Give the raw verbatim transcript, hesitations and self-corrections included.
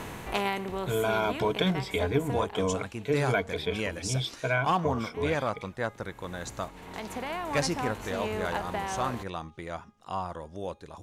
La potencia de un motor es la que se suministra. Aamun vieraat on Teatterikoneesta käsikirjoittaja-ohjaaja Anu Sankelampi ja Aaro Vuotila.